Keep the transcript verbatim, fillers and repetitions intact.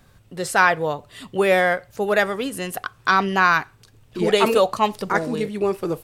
the sidewalk, where for whatever reasons I'm not who yeah, they I'm, feel comfortable with. I can with. give you one for the